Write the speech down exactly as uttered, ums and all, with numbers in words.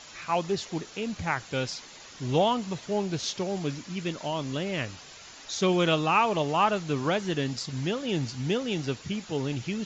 how this would impact us long before the storm was even on land. So it allowed a lot of the residents, millions, millions of people in Houston,